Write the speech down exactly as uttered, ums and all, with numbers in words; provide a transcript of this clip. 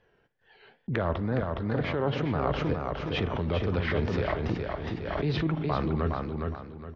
Gardner, Gardner crescerà su Marte, circondato da scienziati, e sviluppando una, una